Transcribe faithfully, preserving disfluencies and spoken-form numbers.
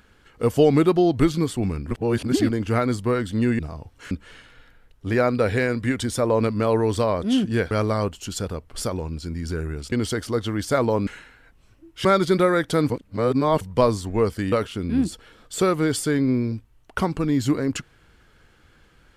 A formidable businesswoman representing Johannesburg's new now. Leander Hair and Beauty Salon at Melrose Arch. Mm. Yeah, we're allowed to set up salons in these areas. Unisex Luxury Salon. Managing Director and enough buzzworthy productions, mm. servicing companies who aim to